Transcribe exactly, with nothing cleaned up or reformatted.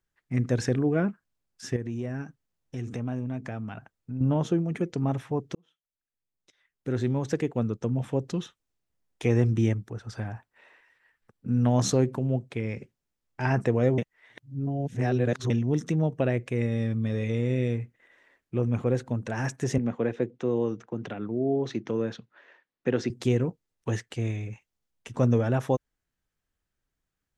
En tercer lugar, sería el tema de una cámara. No soy mucho de tomar fotos, pero sí me gusta que cuando tomo fotos queden bien, pues, o sea, no soy como que, ah, te voy a no darle el último para que me dé los mejores contrastes, el mejor efecto contra luz y todo eso. Pero sí quiero, pues, que, que cuando vea la foto